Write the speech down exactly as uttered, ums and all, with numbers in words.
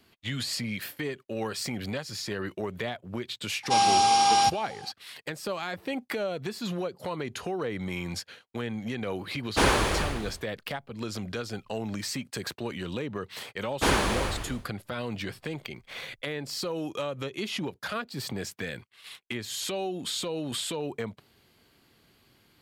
you see fit or seems necessary or that which the struggle requires. And so I think uh, this is what Kwame Ture means when, you know, he was telling us that capitalism doesn't only seek to exploit your labor, it also wants to confound your thinking. And so uh, the issue of consciousness then is so, so, so important.